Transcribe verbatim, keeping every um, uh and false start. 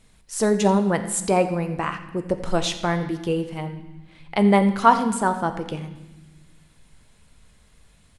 Sir John went staggering back with the push Barnaby gave him, and then caught himself up again.